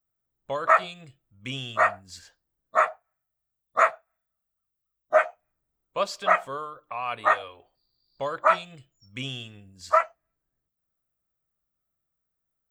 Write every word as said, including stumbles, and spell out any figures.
Barking beans. Bustin' Fur Audio. Barking beans.